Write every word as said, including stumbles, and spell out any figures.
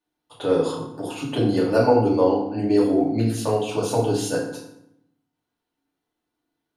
Pour soutenir l'amendement numéro mille cent soixante-sept.